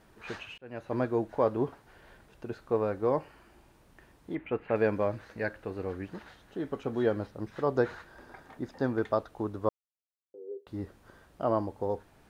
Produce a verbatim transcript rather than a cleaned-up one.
przeczyszczenia samego układu wtryskowego i przedstawiam Wam, jak to zrobić. Czyli potrzebujemy sam środek i w tym wypadku dwa, a mam około